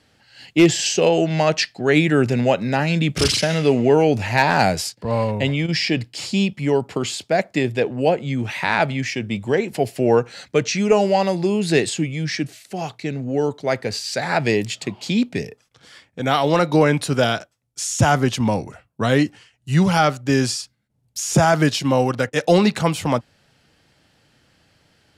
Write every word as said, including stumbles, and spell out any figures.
is so much greater than what ninety percent of the world has. Bro. And you should keep your perspective that what you have, you should be grateful for, but you don't want to lose it. So you should fucking work like a savage to keep it. And I want to go into that savage mode, right? You have this savage mode that it only comes from a